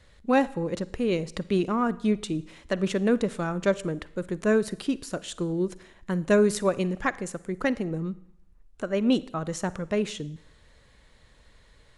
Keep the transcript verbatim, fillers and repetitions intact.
Wherefore it appears to be our duty that we should notify our judgment both to those who keep such schools and those who are in the practice of frequenting them, that they meet our disapprobation.